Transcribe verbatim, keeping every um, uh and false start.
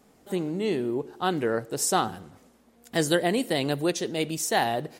nothing new under the sun. Is there anything of which it may be said,